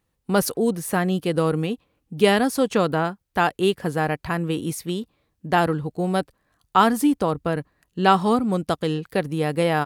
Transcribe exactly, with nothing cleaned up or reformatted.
مسعود ثانی کے دور میں گیارہ سو چودہ تا ایک ہزار اٹھانوے عیسوی دار الحکومت عارضی طور پر لاہور منتقل کر دیا گیا ۔